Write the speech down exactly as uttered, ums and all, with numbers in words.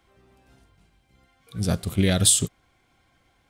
Esatto, clear su.